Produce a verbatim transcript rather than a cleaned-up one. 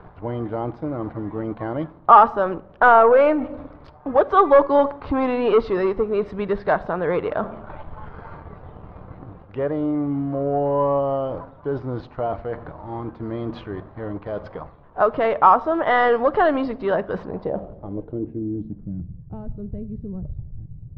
Wayne Johnson. I'm from Greene County. Awesome. Uh, Wayne, what's a local community issue that you think needs to be discussed on the radio? Getting more business traffic onto Main Street here in Catskill. Okay, awesome. And what kind of music do you like listening to? I'm a country music fan. Awesome. Thank you so much.